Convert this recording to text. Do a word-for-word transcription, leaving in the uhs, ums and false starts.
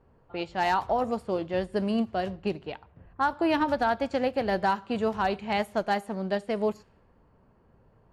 पेश आया और वो सोल्जर जमीन पर गिर गया। आपको यहाँ बताते चले कि लद्दाख की जो हाइट है सतह समुंदर से वो